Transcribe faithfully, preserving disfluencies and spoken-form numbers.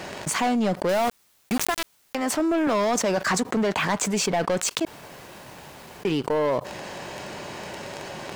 사연이었고요. 육삼에는 선물로 저희가 가족분들 다 같이 드시라고 치킨 드리고